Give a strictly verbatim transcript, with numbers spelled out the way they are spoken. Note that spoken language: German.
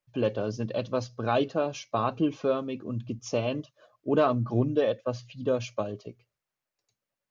Die Blätter sind etwas breiter, spatelförmig und gezähnt oder am Grunde etwas fiederspaltig.